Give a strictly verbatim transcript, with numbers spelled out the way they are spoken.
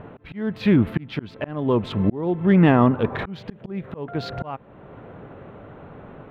Pure two features Antelope's world-renowned acoustically focused clock